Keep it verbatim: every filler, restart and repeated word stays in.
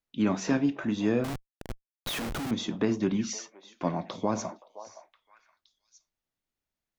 Il en servit plusieurs, surtout Monsieur Bèze de Lis, pendant trois ans.